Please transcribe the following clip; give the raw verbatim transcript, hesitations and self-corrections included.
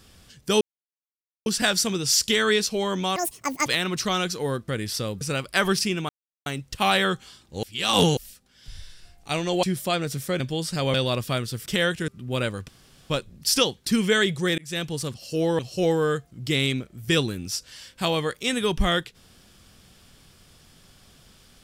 Those have some of the scariest horror models of, of animatronics or Freddy's so that I've ever seen in my, my entire life. Yo! I don't know why two Five Nights at Freddy's examples, however, a lot of Five Nights at character, whatever. But still, two very great examples of horror horror game villains. However, Indigo Park